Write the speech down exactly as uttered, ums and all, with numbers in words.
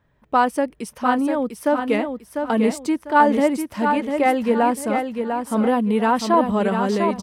पासक स्थानीय उत्सवकेँ अनिश्चित काल धरि स्थगित कयल गेलासँ हमरा निराशा भऽ रहल अछि।